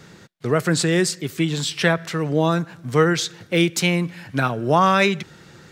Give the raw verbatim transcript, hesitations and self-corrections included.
The reference is Ephesians chapter one, verse eighteen. Now, why